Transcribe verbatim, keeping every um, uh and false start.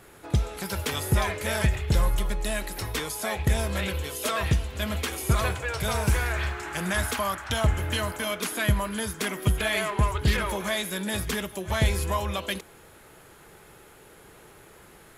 Cause it feels so good. Don't give a damn cause it feels so good. Man, it feels so, damn, it feels so good. And that's fucked up if you don't feel the same on this beautiful day. Beautiful ways in this beautiful ways. Roll up and